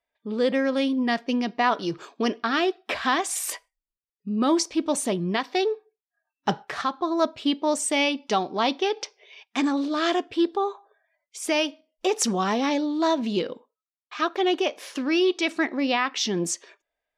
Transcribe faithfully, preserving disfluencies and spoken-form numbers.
Literally nothing about you. When I cuss, most people say nothing. A couple of people say don't like it. And a lot of people say it's why I love you. How can I get three different reactions